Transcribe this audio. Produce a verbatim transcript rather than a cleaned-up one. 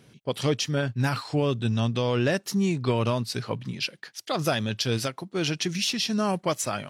Podchodźmy na chłodno do letnich, gorących obniżek. Sprawdzajmy, czy zakupy rzeczywiście się nam opłacają.